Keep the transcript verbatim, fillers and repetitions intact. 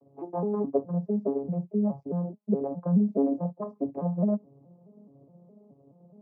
Basado en el proceso de investigación de las condiciones acústicas de la